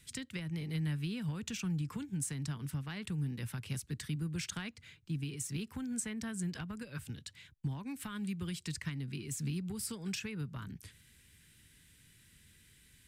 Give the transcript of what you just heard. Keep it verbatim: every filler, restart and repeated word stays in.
werden in N R W heute schon die Kundencenter und Verwaltungen der Verkehrsbetriebe bestreikt. Die W S W-Kundencenter sind aber geöffnet. Morgen fahren wie berichtet keine W S W-Busse und Schwebebahnen.